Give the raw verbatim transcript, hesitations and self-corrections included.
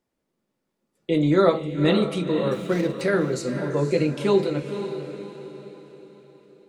In Europe, many people are afraid of terrorism, although getting killed in a